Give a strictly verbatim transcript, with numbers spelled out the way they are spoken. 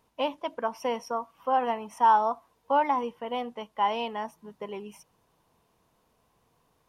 Este proceso fue organizado por las diferentes cadenas de televisión.